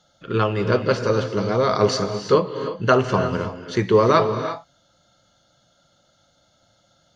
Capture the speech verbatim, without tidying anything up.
La unitat va estar desplegada al sector d'Alfambra, situada